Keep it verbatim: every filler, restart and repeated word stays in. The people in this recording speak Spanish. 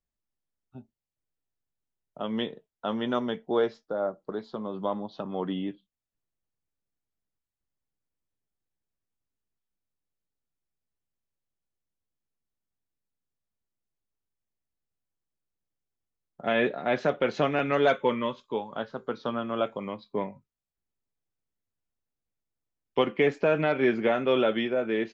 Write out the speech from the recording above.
A mí, a mí no me cuesta, por eso nos vamos a morir. A, a esa persona no la conozco, a esa persona no la conozco. ¿Por qué están arriesgando la vida de